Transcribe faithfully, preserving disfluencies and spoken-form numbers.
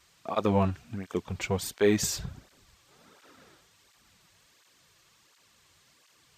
Other one, let me go control space.